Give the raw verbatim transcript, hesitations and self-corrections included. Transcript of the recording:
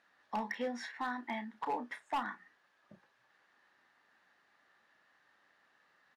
Oak Hills Farm and Goat Farm.